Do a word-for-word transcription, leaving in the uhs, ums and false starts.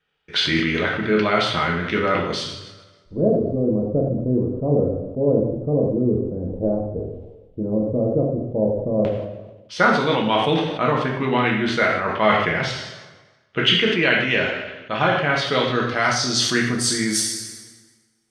C B like we did last time and give that a listen. Red is really my second favorite color. Boy, the color blue is fantastic. You know, so I've got this false start. Sounds a little muffled. I don't think we want to use that in our podcast. But you get the idea. The high-pass filter passes frequencies